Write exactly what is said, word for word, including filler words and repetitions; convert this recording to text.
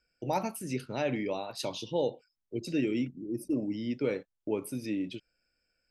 我妈她自己很爱旅游啊。小时候我记得有一有一次五一，对我自己就是